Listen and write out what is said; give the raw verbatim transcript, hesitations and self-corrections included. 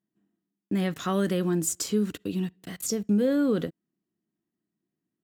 And they have holiday ones too to put you in a festive mood.